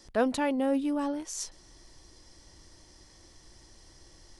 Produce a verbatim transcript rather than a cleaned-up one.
Don't I know you, Alice?